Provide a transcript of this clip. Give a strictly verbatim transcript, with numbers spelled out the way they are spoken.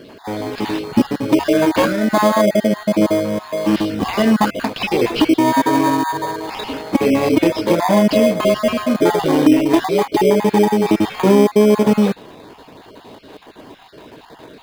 It's going to be